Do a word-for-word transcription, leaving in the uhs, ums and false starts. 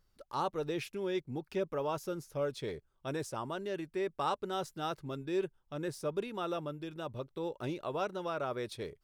આ પ્રદેશનું એક મુખ્ય પ્રવાસન સ્થળ છે અને સામાન્ય રીતે પાપનાસનાથ મંદિર અને સબરીમાલા મંદિરના ભક્તો અહીં અવારનવાર આવે છે.